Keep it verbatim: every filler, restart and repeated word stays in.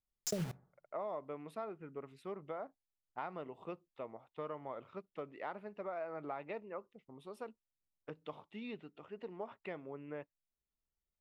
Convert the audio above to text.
اه بمساعدة البروفيسور بقى عملوا خطة محترمة. الخطة دي عارف انت بقى، انا اللي عجبني اكتر في المسلسل التخطيط التخطيط المحكم، وان